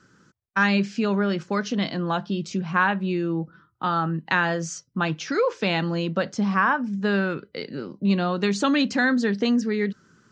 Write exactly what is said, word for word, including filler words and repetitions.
I feel really fortunate and lucky to have you um, as my true family, but to have the, you know, there's so many terms or things where you're